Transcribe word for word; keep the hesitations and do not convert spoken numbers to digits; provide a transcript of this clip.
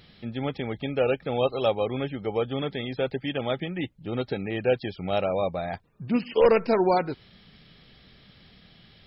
In ji mataimakin daraktan watsa labaru na shugaba Jonathan Isa tafi da Mafindi, Jonathan ne ya dace su marawa baya. Duk tsoratarwa da